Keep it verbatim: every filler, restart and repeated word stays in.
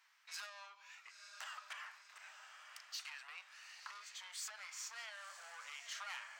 So, excuse me, is to set a snare or a trap.